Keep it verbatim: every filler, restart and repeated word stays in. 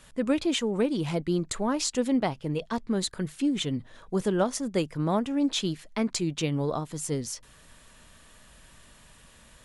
The British already had been twice driven back in the utmost confusion with the loss of their commander-in-chief and two general officers.